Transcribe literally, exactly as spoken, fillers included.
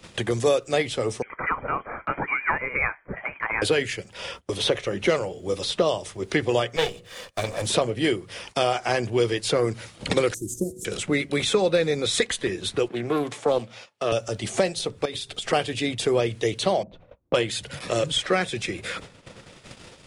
to convert NATO from with a Secretary-General, with a staff, with people like me and, and some of you, uh, and with its own military structures. We, we saw then in the sixties that we moved from uh, a defence-based strategy to a détente-based uh, strategy.